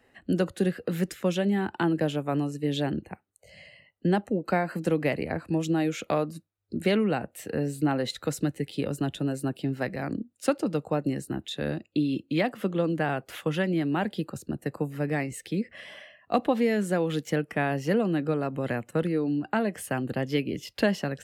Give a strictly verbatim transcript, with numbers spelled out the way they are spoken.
do których wytworzenia angażowano zwierzęta. Na półkach w drogeriach można już od wielu lat znaleźć kosmetyki oznaczone znakiem wegan. Co to dokładnie znaczy i jak wygląda tworzenie marki kosmetyków wegańskich, opowie założycielka Zielonego Laboratorium Aleksandra Dziegieć. Cześć Aleksandra.